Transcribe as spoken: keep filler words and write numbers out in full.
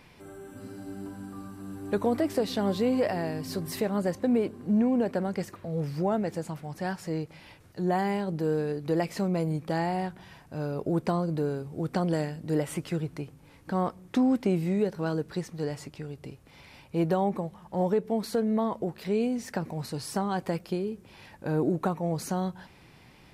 Le contexte a changé euh, sur différents aspects, mais nous, notamment, qu'est-ce qu'on voit, Médecins sans frontières, c'est l'ère de, de l'action humanitaire euh, au temps, de, au temps de, la, de la sécurité, quand tout est vu à travers le prisme de la sécurité. Et donc, on, on répond seulement aux crises quand on se sent attaqué euh, ou quand on sent